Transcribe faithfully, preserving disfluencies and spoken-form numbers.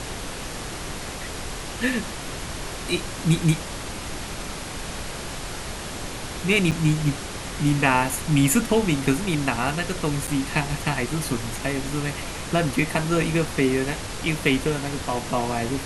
你你你，因为你你你你拿你是透明，可是你拿那个东西它它还是存在的，不是吗？那你去看这一个飞的那一个飞着的那个包包还是